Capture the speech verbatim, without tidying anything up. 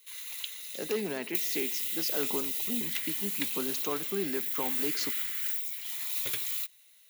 In the United States, this Algonquian-speaking people historically lived from Lake Superior